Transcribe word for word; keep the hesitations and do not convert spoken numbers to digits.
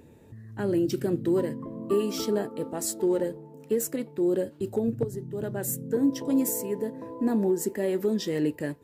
Além de cantora, Estela é pastora, escritora e compositora bastante conhecida na música evangélica.